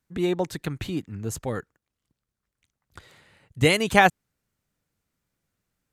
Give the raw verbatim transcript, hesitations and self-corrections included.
be able to compete in the sport. Danny Cass.